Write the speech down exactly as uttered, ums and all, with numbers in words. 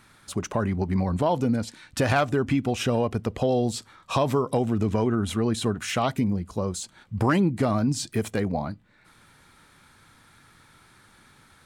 which party will be more involved in this, to have their people show up at the polls, hover over the voters really sort of shockingly close, bring guns if they want.